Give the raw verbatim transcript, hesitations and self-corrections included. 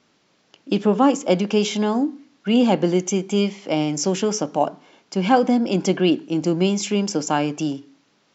it provides educational rehabilitative and social support to help them integrate into mainstream society